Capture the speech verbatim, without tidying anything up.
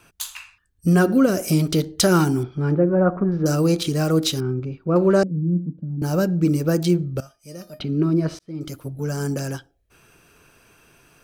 Nagula ente ttaano nga njagala kuzzaawo ekiraalo kyange wabula eyookutaano ababbi ne bagibba era kati nnoonya ssente kugula ndala.